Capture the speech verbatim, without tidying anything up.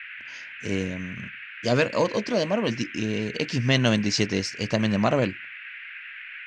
Em, y a ver, o- otra de Marvel, ti- eh, X-Men noventa y siete es, es también de Marvel.